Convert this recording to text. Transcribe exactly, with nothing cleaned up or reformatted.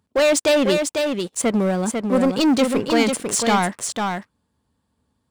"Where's Davy? Where's Davy?" said Marilla, said Marilla with an indifferent with an glance indifferent at the star. Star.